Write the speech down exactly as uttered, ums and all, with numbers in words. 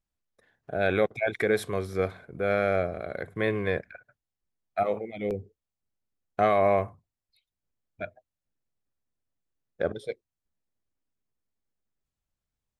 آه، اللي هو بتاع الكريسماس ده ده كمان. او هوم الون. اه اه. لا، يا باشا.